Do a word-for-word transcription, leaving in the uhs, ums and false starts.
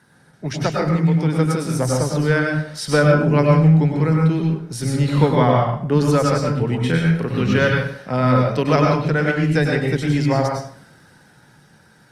Už ta první motorizace se zasazuje svému hlavnímu konkurentu z Mnichova dost zásadní políček, protože uh, tohle auto, které vidíte někteří z vás